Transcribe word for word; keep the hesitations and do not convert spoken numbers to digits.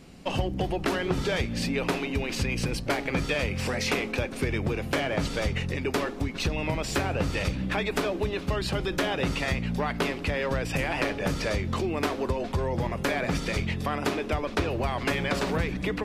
Hope of a brand new day. See a homie you ain't seen since back in the day. Fresh haircut fitted with a fat ass fade. In the work week chilling on a Saturday. How you felt when you first heard the daddy came? Rock M K R S, hey I had that tape. Cooling out with old girl on a fat ass day. Find a hundred dollar bill, wow man that's great. Get